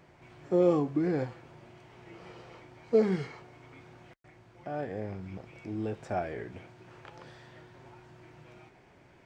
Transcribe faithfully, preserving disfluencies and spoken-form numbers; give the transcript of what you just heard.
Oh man. I am lit tired.